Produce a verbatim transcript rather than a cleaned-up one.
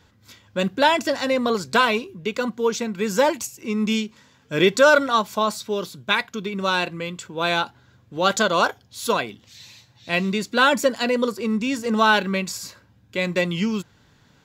When plants and animals die, decomposition results in the return of phosphorus back to the environment via water or soil. And these plants and animals in these environments can then use